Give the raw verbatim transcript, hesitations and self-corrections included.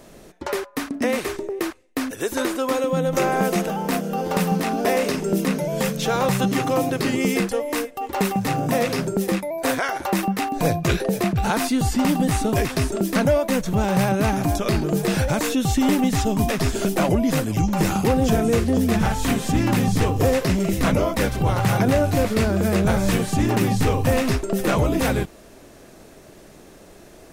Hey, this is the Walla Walla Master. Hey, Charles the Duke on the beat. Hey, as you see me so, I know that's why I laugh. As you see me so, only hallelujah. Only hallelujah. As you see me so, I know that's why I laugh. As you see me so, only hallelujah.